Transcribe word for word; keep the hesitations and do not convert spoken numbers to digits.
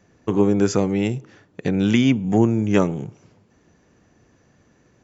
Govindasamy and Lee Boon Yang.